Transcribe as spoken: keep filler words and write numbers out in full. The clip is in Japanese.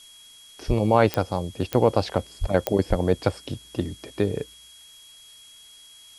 角舞沙さんって人が確か蔦谷好位さんがめっちゃ好きって言ってて、